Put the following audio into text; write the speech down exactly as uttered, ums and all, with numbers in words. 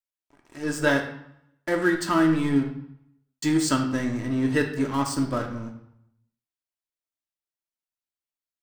is that every time you do something and you hit the awesome button,